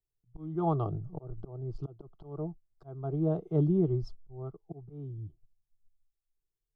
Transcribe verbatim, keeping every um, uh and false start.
Buljonon, ordonis la doktoro, kaj Maria eliris por obei.